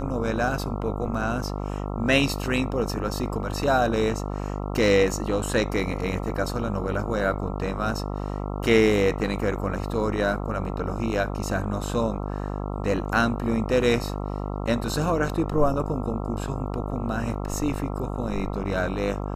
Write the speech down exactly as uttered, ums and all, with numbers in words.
novelas un poco más mainstream, por decirlo así, comerciales, que es, yo sé que en, en este caso la novela juega con temas que tienen que ver con la historia, con la mitología, quizás no son del amplio interés. Entonces ahora estoy probando con concursos un poco más específicos, con editoriales